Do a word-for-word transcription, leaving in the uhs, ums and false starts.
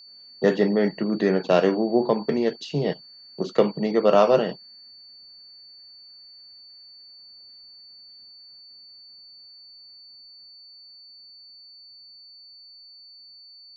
या जिनमें इंटरव्यू देना चाह रहे हो वो वो कंपनी अच्छी है, उस कंपनी के बराबर है?